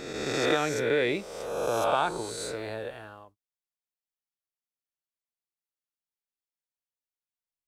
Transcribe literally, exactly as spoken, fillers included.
It's going to be sparkles. So we had our